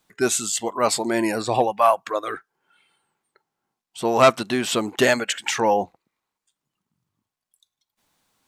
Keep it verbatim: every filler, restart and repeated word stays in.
This is what WrestleMania is all about, brother. So we'll have to do some damage control.